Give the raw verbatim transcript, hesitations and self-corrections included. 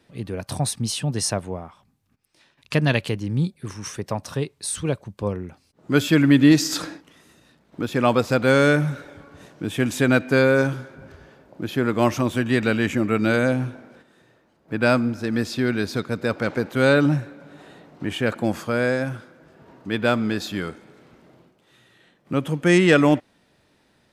et de la transmission des savoirs. Canal Académie vous fait entrer sous la coupole. Monsieur le ministre, monsieur l'ambassadeur, monsieur le sénateur, monsieur le grand chancelier de la Légion d'honneur, mesdames et messieurs les secrétaires perpétuels, mes chers confrères, mesdames, messieurs, notre pays a longtemps